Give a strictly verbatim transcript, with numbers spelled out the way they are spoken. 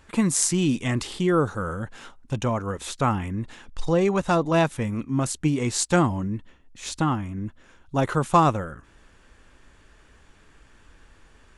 You can see and hear her, the daughter of Stein, play without laughing must be a stone, Stein, like her father.